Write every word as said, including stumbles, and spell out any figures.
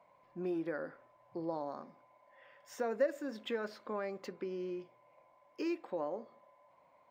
meter long. So this is just going to be equal